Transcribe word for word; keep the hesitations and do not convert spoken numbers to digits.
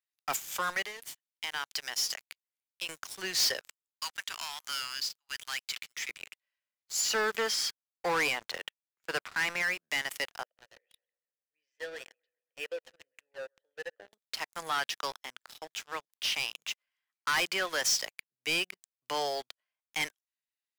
affirmative and optimistic, inclusive, open to all those who would like to contribute, service-oriented for the primary benefit of others, resilient, able to endure political, technological, and cultural change, idealistic, big, bold, and